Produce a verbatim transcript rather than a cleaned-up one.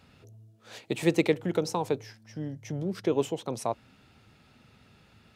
Et tu fais tes calculs comme ça, en fait, tu, tu, tu bouges tes ressources comme ça.